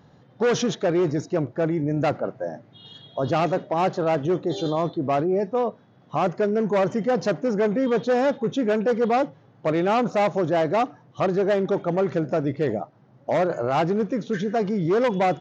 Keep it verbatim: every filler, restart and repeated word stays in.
कोशिश करिए जिसकी हम कड़ी निंदा करते हैं। और जहां तक पांच राज्यों के चुनाव की बारी है तो हाथ कंगन को अर्थ क्या, छत्तीस घंटे ही बचे हैं, कुछ ही घंटे के बाद परिणाम साफ हो जाएगा, हर जगह इनको कमल खिलता दिखेगा। और राजनीतिक सुचिता की ये लोग बात